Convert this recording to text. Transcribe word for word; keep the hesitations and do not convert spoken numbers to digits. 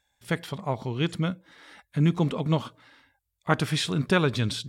effect van algoritme. En nu komt ook nog artificial intelligence